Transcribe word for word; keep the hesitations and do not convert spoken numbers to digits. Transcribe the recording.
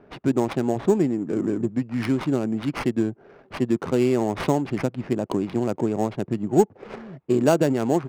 petit peu d'anciens morceaux, mais le, le, le but du jeu aussi dans la musique, c'est de, c'est de créer ensemble, c'est ça qui fait la cohésion, la cohérence un peu du groupe. Et là, dernièrement, je